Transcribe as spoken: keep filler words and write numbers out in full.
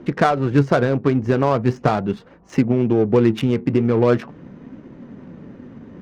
de casos de sarampo em dezenove estados, segundo o boletim epidemiológico